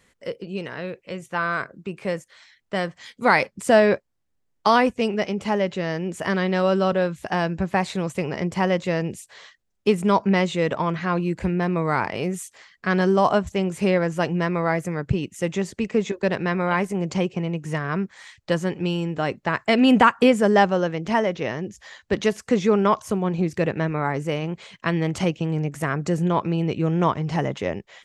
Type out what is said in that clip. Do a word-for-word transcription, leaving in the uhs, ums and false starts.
you know, is that because they've right. So I think that intelligence, and I know a lot of um, professionals think that intelligence is not measured on how you can memorize, and a lot of things here is like memorize and repeat. So just because you're good at memorizing and taking an exam doesn't mean like that. I mean, that is a level of intelligence, but just because you're not someone who's good at memorizing and then taking an exam does not mean that you're not intelligent.